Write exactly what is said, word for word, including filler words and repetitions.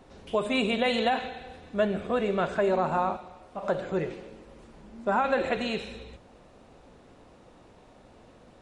وفيه ليلة من حرم خيرها فقد حرم. فهذا الحديث